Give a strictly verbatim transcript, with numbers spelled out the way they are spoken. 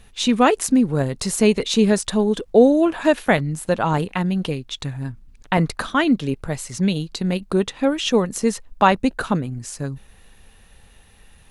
She writes me word to say that she has told all her friends that I am engaged to her, and kindly presses me to make good her assurances by becoming so.